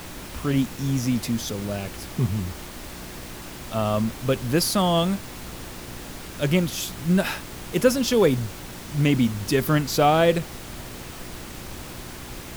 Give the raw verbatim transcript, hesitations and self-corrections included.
pretty easy to select. Mm-hmm. Um, but this song, again, sh- n- it doesn't show a maybe different side,